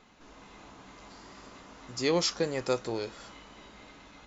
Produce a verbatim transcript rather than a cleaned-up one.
девушка не татуев